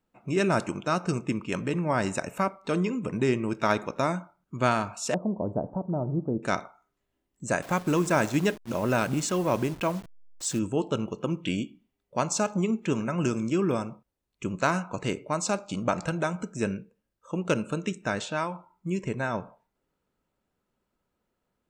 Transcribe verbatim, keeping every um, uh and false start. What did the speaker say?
nghĩa là chúng ta thường tìm kiếm bên ngoài giải pháp cho những vấn đề nội tại của ta, và sẽ không có giải pháp nào như vậy cả. Giải pháp lâu dài duy nhất đó là đi sâu vào bên trong, sự vô tận của tâm trí, quan sát những trường năng lượng nhiễu loạn. Chúng ta có thể quan sát chính bản thân đang tức giận, không cần phân tích tại sao, như thế nào.